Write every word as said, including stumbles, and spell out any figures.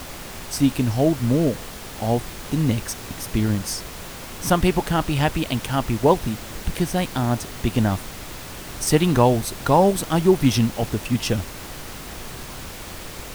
so you can hold more of the next experience. Some people can't be happy and can't be wealthy because they aren't big enough. Setting goals. Goals are your vision of the future.